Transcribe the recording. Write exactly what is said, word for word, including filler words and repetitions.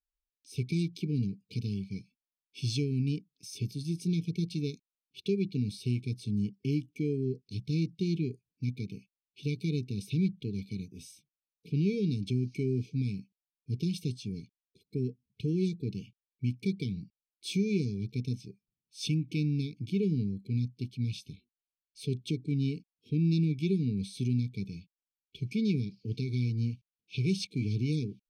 世界規模の課題が非常に切実な形で人々の生活に影響を与えている中で開かれたサミットだからです。このような状況を踏まえ、私たちはここ洞爺湖でみっかかん昼夜を分かたず真剣な議論を行ってきました。率直に本音の議論をする中で、時にはお互いに激しくやり合う